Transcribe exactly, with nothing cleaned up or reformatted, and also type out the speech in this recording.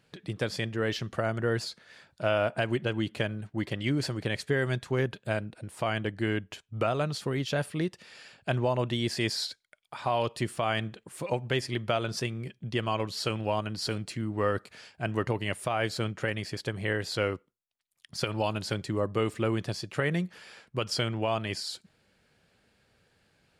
the intensity and duration parameters uh, and we, that we can we can use and we can experiment with and, and find a good balance for each athlete. And one of these is how to find, for basically balancing the amount of zone one and zone two work. And we're talking a five zone training system here. So zone one and zone two are both low intensity training, but zone one is